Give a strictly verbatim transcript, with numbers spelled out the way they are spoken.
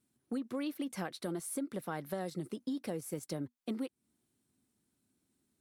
We briefly touched on a simplified version of the ecosystem in which